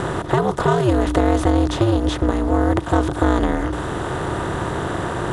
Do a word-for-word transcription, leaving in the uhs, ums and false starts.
I will call you if there is any change, my word of honor.